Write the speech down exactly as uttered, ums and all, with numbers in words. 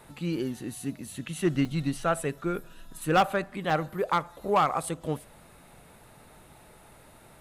qui, ce, ce qui se déduit de ça, c'est que cela fait qu'il n'arrive plus à croire, à se confier